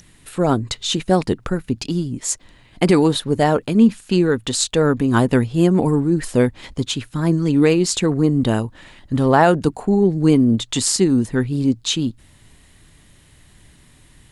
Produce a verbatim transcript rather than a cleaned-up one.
front, she felt at perfect ease, and it was without any fear of disturbing either him or Reuther that she finally raised her window and allowed the cool wind to soothe her heated cheek.